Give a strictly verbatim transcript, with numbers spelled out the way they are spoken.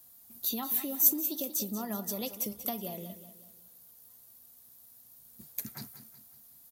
qui influencent significativement leur dialecte tagale.